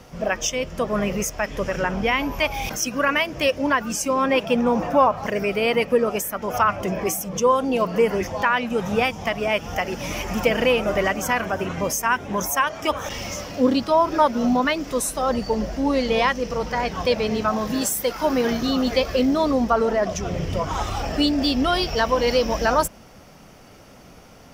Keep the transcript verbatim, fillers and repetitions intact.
braccetto con il rispetto per l'ambiente, sicuramente una visione che non può prevedere quello che è stato fatto in questi giorni, ovvero il taglio di ettari e ettari di terreno della riserva del Borsacchio, un ritorno ad un momento storico in cui le aree protette venivano viste come un limite e non un valore aggiunto. Quindi noi lavoreremo la nostra